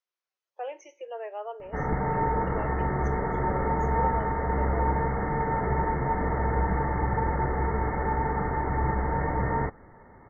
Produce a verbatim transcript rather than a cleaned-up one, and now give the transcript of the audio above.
Cal insistir una vegada més en trobar tipus